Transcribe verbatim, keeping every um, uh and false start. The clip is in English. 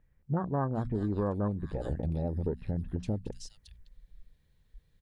Not long after we were alone together, Emil had returned to the subject.